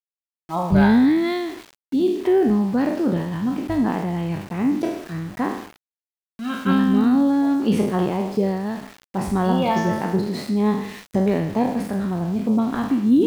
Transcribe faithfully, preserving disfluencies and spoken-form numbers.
Nobar. Nah, itu nobar tuh udah lama kita nggak ada layar tancap kan kak? Malam-malam, ih sekali aja. Pas malam iya. tujuh belas Agustusnya sambil entar pas tengah malamnya kembang api